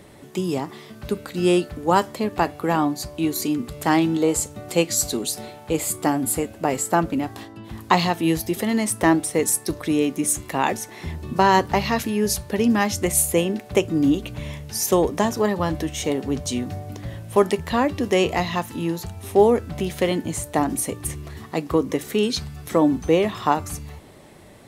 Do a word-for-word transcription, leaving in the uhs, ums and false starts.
idea to create water backgrounds using timeless textures a stamp set by Stampin' Up. I have used different stamp sets to create these cards, but I have used pretty much the same technique, so that's what I want to share with you. For the card today, I have used four different stamp sets. I got the fish from Bear Hugs,